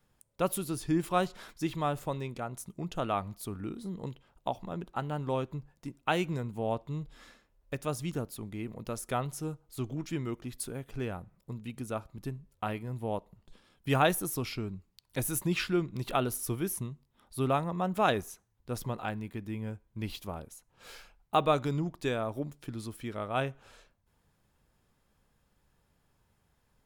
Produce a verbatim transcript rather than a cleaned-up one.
Dazu ist es hilfreich, sich mal von den ganzen Unterlagen zu lösen und auch mal mit anderen Leuten den eigenen Worten etwas wiederzugeben und das Ganze so gut wie möglich zu erklären. Und wie gesagt, mit den eigenen Worten. Wie heißt es so schön? Es ist nicht schlimm, nicht alles zu wissen, solange man weiß, dass man einige Dinge nicht weiß. Aber genug der Rumpfphilosophiererei.